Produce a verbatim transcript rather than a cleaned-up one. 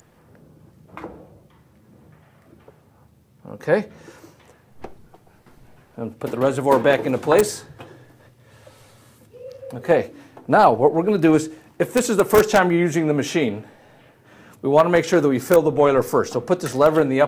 Okay. And put the reservoir back into place. Okay. Now, what we're going to do is, if this is the first time you're using the machine, we want to make sure that we fill the boiler first. So put this lever in the